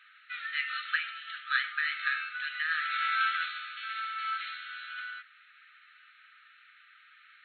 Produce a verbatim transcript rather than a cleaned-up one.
แต่ก็ไปจุดหมายปลายทางจนได้